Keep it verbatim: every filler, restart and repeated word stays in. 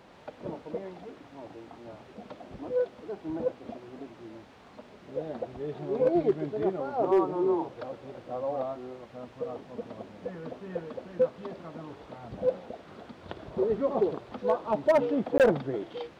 No, come io in giù? No, ma adesso non è che c'è un benzina. Eh, invece non c'è il benzina. No, no, no. Sta lavorando, c'è ancora il controllo. Sei la pietra dello scambio. Ma a parte i servizi.